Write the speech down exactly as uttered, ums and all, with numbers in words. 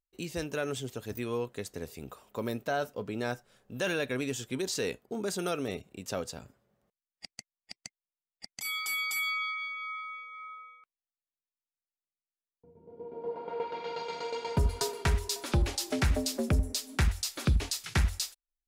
y centrarnos en nuestro objetivo, que es T L cinco. Comentad, opinad, darle like al vídeo, suscribirse. Un beso enorme y chao chao.